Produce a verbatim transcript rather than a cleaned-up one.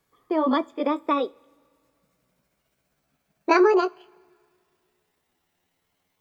でお待ちください。まもなく